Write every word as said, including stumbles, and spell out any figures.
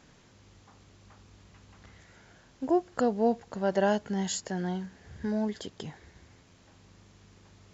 губка боб квадратные штаны мультики